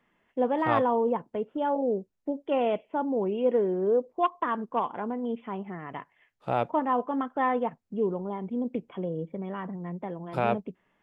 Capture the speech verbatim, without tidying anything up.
แล้วเวลาเราครับอยากไปเที่ยวภูเก็ตสมุยหรือพวกตามเกาะแล้วมันมีชายหาดอ่ะครับคนเราก็มักจะอยากอยู่โรงแรมที่มันติดทะเลใช่ไหมล่ะดังนั้นแต่โรงแรครับมที่มันติด